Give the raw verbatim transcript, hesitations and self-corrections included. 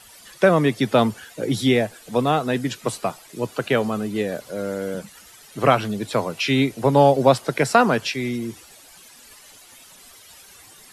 темам, які там є, вона найбільш проста. От таке у мене є е, враження від цього. Чи воно у вас таке саме, чи...